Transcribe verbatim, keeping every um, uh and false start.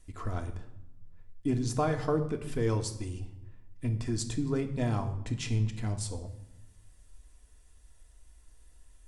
he cried. "It is thy heart that fails thee, and 'tis too late now to change counsel."